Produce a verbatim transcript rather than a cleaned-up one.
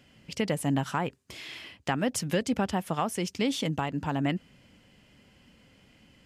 der Senderei. Damit wird die Partei voraussichtlich in beiden Parlamenten